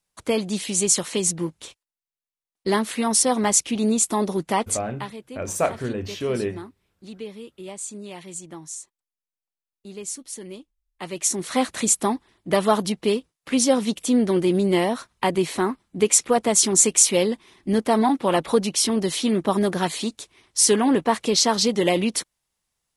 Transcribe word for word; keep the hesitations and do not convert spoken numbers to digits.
Tel diffusé sur Facebook. L'influenceur masculiniste Andrew Tate, arrêté pour trafic d'êtres humains, libéré et assigné à résidence. Il est soupçonné, avec son frère Tristan, d'avoir dupé plusieurs victimes dont des mineurs, à des fins d'exploitation sexuelle, notamment pour la production de films pornographiques, selon le parquet chargé de la lutte